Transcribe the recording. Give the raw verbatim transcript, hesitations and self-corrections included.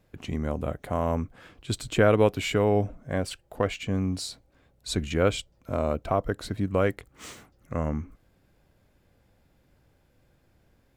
at gmail dot com, just to chat about the show, ask questions, suggest uh, topics if you'd like. Um,